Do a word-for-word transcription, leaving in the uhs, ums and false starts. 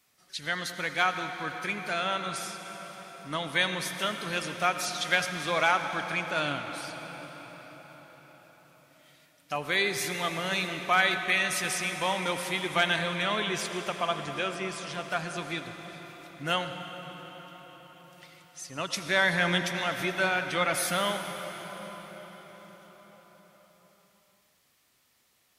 Tivemos pregado por trinta anos, não vemos tanto resultado se tivéssemos orado por trinta anos. Talvez uma mãe, um pai pense assim: bom, meu filho vai na reunião, ele escuta a palavra de Deus e isso já está resolvido. Não. Se não tiver realmente uma vida de oração,